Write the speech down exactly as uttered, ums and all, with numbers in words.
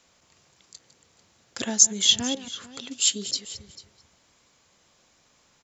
красный шарик включить